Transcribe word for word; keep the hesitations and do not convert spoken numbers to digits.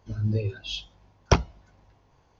banderas